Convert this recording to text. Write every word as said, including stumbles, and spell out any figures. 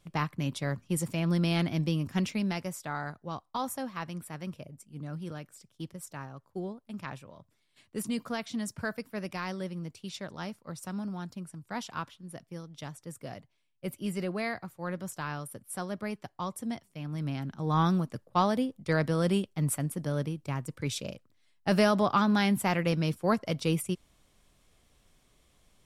back nature. He's a family man, and being a country megastar while also having seven kids, you know he likes to keep his style cool and casual. This new collection is perfect for the guy living the t-shirt life or someone wanting some fresh options that feel just as good. It's easy to wear, affordable styles that celebrate the ultimate family man, along with the quality, durability, and sensibility dads appreciate. Available online Saturday, May fourth at J C.